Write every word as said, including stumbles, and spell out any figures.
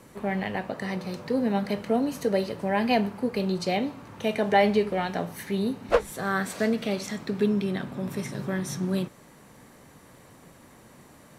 korang nak dapatkan hadiah itu, memang Kai promise tu bagi kat korang kan, buku Candy Jam. Kai akan belanja korang tau, free. Uh, sebenarnya Kai ada satu benda nak confess kat korang semua.